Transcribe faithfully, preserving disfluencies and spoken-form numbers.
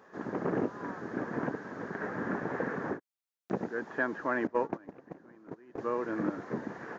Good ten twenty boat length between the lead boat and the